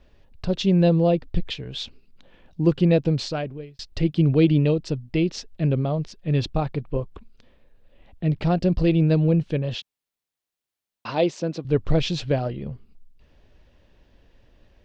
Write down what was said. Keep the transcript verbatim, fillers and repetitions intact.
touching them like pictures, looking at them sideways, taking weighty notes of dates and amounts in his pocketbook, and contemplating them when finished, a high sense of their precious value.